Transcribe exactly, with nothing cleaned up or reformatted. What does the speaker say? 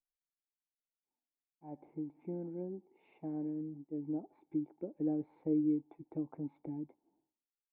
At his funeral, Shannon does not speak but allows Sayid to talk instead.